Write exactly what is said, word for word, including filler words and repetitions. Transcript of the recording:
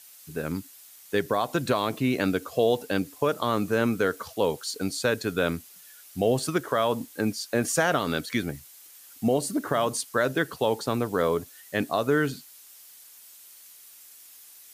them, they brought the donkey and the colt and put on them their cloaks and said to them, most of the crowd, and, and sat on them, excuse me. Most of the crowd spread their cloaks on the road, and others